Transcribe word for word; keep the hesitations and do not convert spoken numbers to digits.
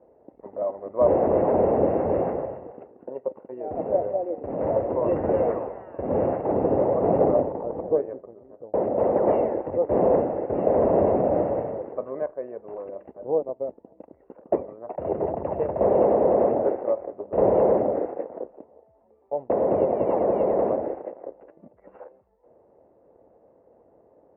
Да, он два. Они подходят. По двумя хаеду ловят. Вот, на Б. Он.